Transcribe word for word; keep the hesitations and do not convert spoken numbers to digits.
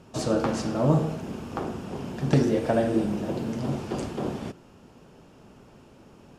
So that's no. Kita dia kalau ini lagi.